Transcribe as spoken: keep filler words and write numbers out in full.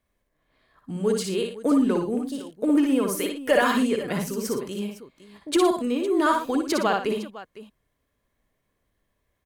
مجھے ان لوگوں کی انگلیوں سے کراہیت محسوس ہوتی ہے جو اپنے ناخن چباتے ہیں۔